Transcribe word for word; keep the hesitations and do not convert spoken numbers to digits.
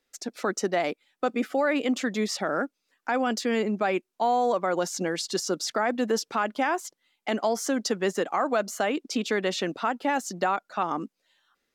t- for today. But before I introduce her, I want to invite all of our listeners to subscribe to this podcast and also to visit our website, teacher edition podcast dot com.